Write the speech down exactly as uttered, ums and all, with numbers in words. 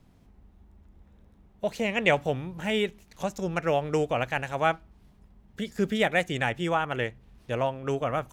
โอเคงั้นเดี๋ยวผมให้คอสตูมมาลองดูก่อนแล้วกันนะครับว่าพี่คือพี่อยากได้สีไหนพี่ว่ามาเลยเดี๋ยวลองดูก่อนว่า